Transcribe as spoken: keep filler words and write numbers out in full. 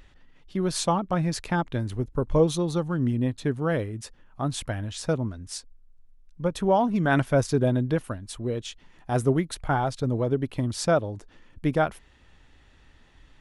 He was sought by his captains with proposals of remunerative raids on Spanish settlements. But to all he manifested an indifference which, as the weeks passed and the weather became settled, begot